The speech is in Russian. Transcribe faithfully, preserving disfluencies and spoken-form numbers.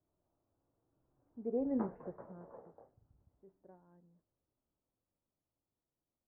беременна в шестнадцать, сестра Ани.